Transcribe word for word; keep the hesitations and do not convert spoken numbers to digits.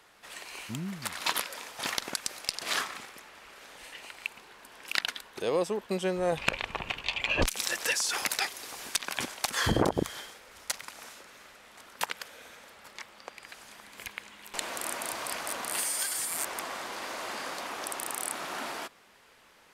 Det var sorten sin. Dette er satan.